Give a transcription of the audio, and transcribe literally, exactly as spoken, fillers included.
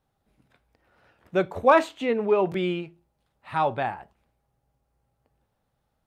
The question will be, how bad?